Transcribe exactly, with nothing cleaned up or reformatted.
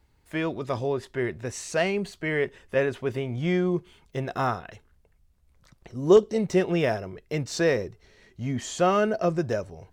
filled with the Holy Spirit, the same Spirit that is within you and I, looked intently at him and said, "You son of the devil,